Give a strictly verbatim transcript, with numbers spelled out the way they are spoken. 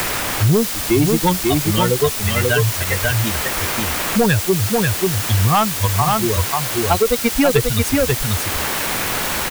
এই জীৱন আপোনাৰ লগত নেজান নেজান কি মই আছো মই আছো ইমান কথা আগতে কেতিয়াও কেতিয়াও দেখা নাছিল